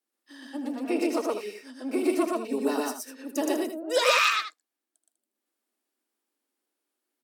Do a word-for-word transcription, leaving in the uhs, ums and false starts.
I'm going to trouble you. I'm going to trouble you. Well, we've done it.